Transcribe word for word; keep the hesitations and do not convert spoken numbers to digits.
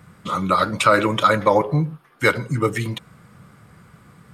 Anlagenteile und Einbauten werden überwiegend